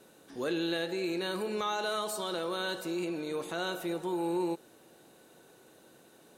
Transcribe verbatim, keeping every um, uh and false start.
والذين هم على صلواتهم يحافظون